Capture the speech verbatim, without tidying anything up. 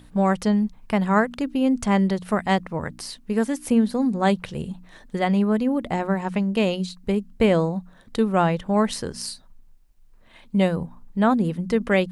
Morton can hardly be intended for Edwards, because it seems unlikely that anybody would ever have engaged Big Bill to ride horses. No, not even to break